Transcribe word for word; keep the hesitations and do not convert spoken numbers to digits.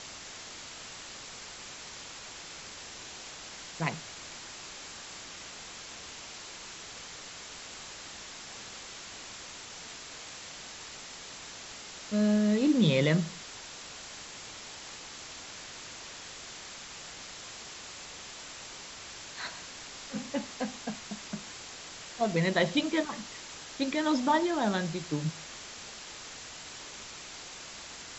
Vai. Eh, il miele. Va bene, dai, finché, no- finché non sbaglio vai avanti tu.